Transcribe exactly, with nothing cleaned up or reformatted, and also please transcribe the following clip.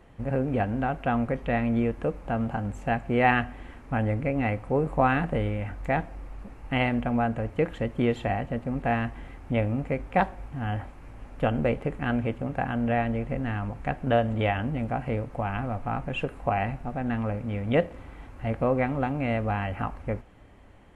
Cái hướng dẫn đó trong cái trang YouTube Tâm Thành Sakya. Và những cái ngày cuối khóa thì các em trong ban tổ chức sẽ chia sẻ cho chúng ta những cái cách à, chuẩn bị thức ăn khi chúng ta ăn ra như thế nào một cách đơn giản nhưng có hiệu quả và có cái sức khỏe, có cái năng lượng nhiều nhất. Hãy cố gắng lắng nghe bài học cho